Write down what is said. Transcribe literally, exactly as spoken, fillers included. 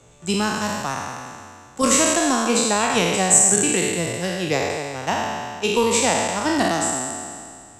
दिमागात पुरुषोत्तम मंगेश लाड यांच्या स्मृतिप्रित्यर्थ ही व्याख्यानमाला एकोणीसशे अठ्ठावन्न पासून